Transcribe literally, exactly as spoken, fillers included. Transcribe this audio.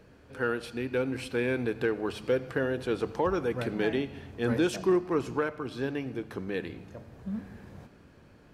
Parents need to understand that there were SPED parents as a part of that right. committee, and right. this group was representing the committee. Yep. Mm-hmm.